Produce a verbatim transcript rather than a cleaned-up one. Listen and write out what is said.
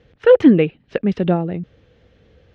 "Certainly," said Mister Darling.